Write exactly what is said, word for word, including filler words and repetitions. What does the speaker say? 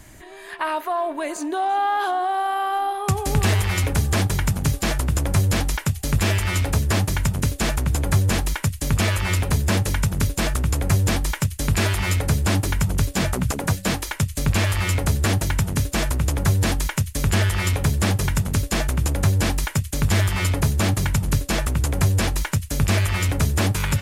I've always known.